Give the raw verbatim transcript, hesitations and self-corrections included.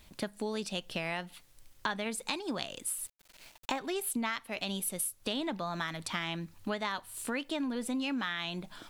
to fully take care of others anyways. At least not for any sustainable amount of time without freaking losing your mind